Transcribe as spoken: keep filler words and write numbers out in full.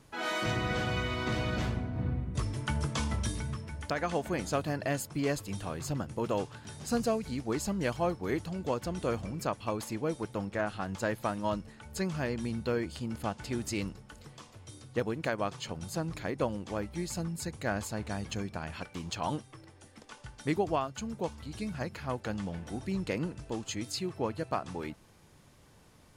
大家好，歡迎收聽 S B S 電台新聞報道。新州議會深夜開會通過針對恐襲後示威活動嘅限制法案，正係面對憲法挑戰。日本計劃重新啟動位於新潟嘅世界最大核電廠。美國話中國已經喺靠近蒙古邊境部署超過一百枚